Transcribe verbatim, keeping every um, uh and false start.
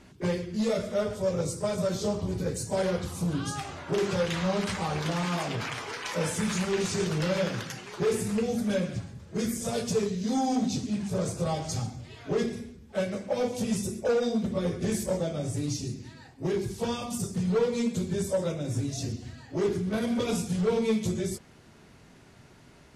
The E F F for a spicer shop with expired food. We cannot allow a situation where this movement, with such a huge infrastructure, with an office owned by this organization, with farms belonging to this organization, with members belonging to this